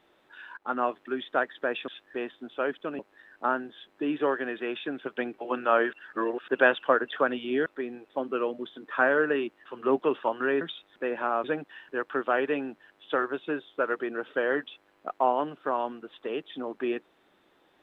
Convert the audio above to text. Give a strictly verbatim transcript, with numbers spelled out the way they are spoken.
and of BlueStack specialists based in South Donegal. And these organisations have been going now for the best part of twenty years, been funded almost entirely from local fundraisers. They have, they're providing services that are being referred on from the States, you know, be it